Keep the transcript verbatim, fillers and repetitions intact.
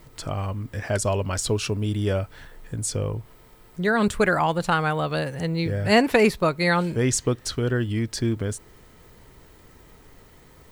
Um, it has all of my social media. And so you're on Twitter all the time. I love it. And you yeah. and Facebook. You're on Facebook, Twitter, YouTube. It's